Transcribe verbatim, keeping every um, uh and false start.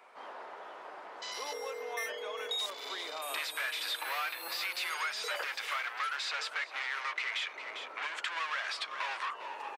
Who wouldn't want a donut for a free hug? Dispatch to squad. C T O S has identified a murder suspect near your location. Move to arrest. Over.